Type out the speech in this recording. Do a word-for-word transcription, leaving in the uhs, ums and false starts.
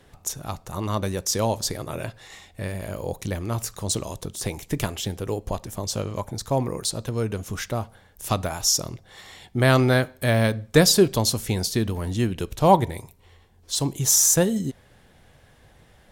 att han hade gett sig av senare eh, och lämnat konsulatet och tänkte kanske inte då på att det fanns övervakningskameror, så att det var ju den första fadäsen. Men eh, dessutom så finns det ju då en ljudupptagning som i sig